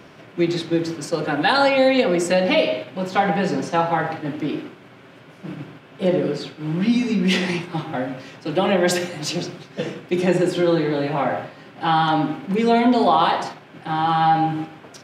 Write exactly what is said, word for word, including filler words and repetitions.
We just moved to the Silicon Valley area and we said, hey, let's start a business. How hard can it be? And it was really, really hard. So don't ever say that because it's really, really hard. Um, we learned a lot. Um,